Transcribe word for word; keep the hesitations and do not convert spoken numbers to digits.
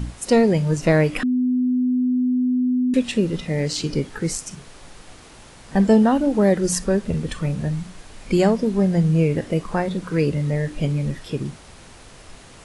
Sterling was very kind, treated her as she did Christie, and though not a word was spoken between them, the elder women knew that they quite agreed in their opinion of Kitty.